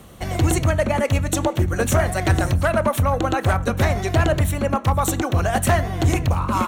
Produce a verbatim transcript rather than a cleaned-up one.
Music when I gotta give it to my people and friends. I got the incredible flow when I grab the pen. You gotta be feeling my power so you wanna attend. Yeah.